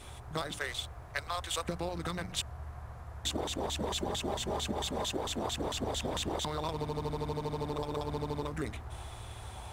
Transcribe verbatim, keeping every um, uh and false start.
Guy's face. And now to suck up all the comments. Swash, swash, swash, swash, swash, swash, swash, swash, swash, swash, swash, swash, swash, swash, drink.